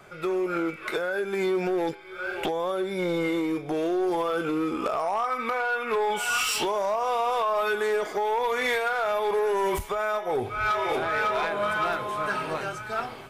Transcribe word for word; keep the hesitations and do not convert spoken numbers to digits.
الكلم الطيب والعمل الصالح يرفعه.